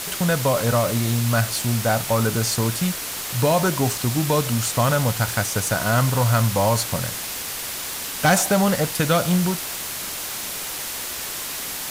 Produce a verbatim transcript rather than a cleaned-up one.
تونه با ارائه این محصول در قالب صوتی باب گفتگو با دوستان متخصص امر رو هم باز کنه. قصدمون ابتدا این بود